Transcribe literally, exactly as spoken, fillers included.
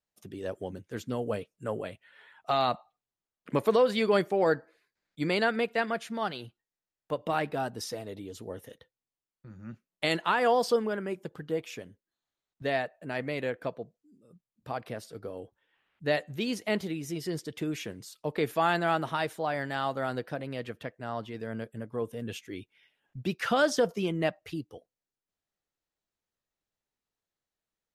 to be that woman. There's no way, no way. Uh, but for those of you going forward, you may not make that much money, but by God, the sanity is worth it. Mm-hmm. And I also am going to make the prediction that, and I made it a couple podcasts ago, that these entities, these institutions, okay, fine, they're on the high flyer now, they're on the cutting edge of technology, they're in a, in a growth industry. Because of the inept people,